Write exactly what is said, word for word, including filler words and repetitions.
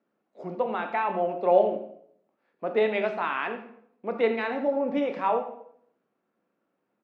คุณต้องมาเก้าโมงตรงมาเตรียมเอกสารมาเตรียมงานให้พวกรุ่นพี่เขา